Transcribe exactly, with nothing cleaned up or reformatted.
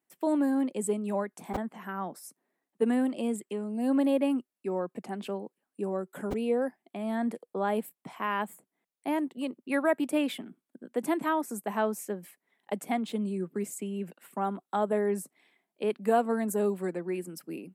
This full moon is in your tenth house. The moon is illuminating your potential, your career and life path, and your reputation. The tenth house is the house of attention you receive from others. It governs over the reasons we